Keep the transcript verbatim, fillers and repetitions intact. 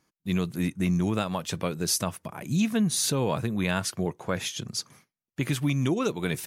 you know, they, they know that much about this stuff. But even so, I think we ask more questions because we know that we're going to